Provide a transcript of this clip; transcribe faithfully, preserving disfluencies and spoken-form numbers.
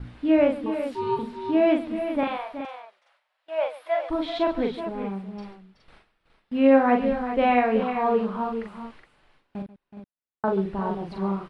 Here is the sea, here is the sand, here is simple shepherd's land. Here are the fairy hollyhocks and holly father's rock.